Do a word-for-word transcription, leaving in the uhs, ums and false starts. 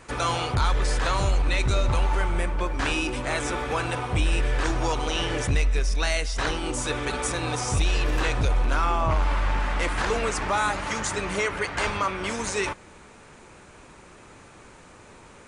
I was stoned, nigga, don't remember me as a wannabe New Orleans nigga slash lean sipping Tennessee nigga. No, influenced by Houston, hear it in my music.